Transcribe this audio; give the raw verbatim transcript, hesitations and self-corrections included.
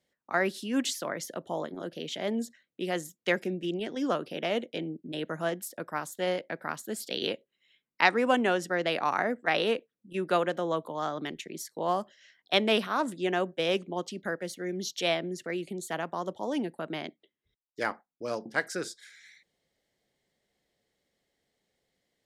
are a huge source of polling locations because they're conveniently located in neighborhoods across the across the state. Everyone knows where they are, right? You go to the local elementary school and they have, you know, big multi-purpose rooms, gyms where you can set up all the polling equipment. Yeah, well, Texas